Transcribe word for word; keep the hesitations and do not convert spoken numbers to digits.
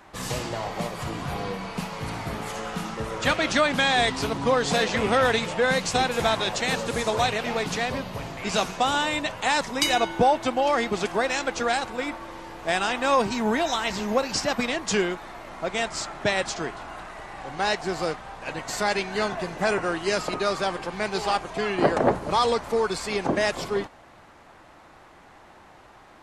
Jumpy Joey Maggs, and of course, as you heard, he's very excited about the chance to be the light heavyweight champion. He's a fine athlete out of Baltimore. He was a great amateur athlete, and I know he realizes what he's stepping into against Bad Street. Well, Maggs is a, an exciting young competitor. Yes, he does have a tremendous opportunity here, but I look forward to seeing Bad Street.